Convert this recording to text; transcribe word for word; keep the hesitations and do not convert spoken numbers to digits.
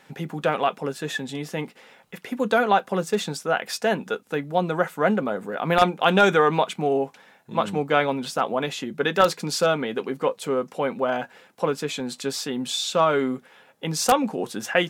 and people don't like politicians, and you think, if people don't like politicians to that extent that they won the referendum over it, I mean, I'm, I know there are much more much mm. more going on than just that one issue, but it does concern me that we've got to a point where politicians just seem so, in some quarters, hate